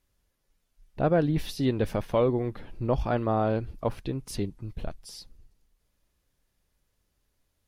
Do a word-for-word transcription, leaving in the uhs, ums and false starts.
Dabei lief sie in der Verfolgung noch einmal auf den zehnten Platz.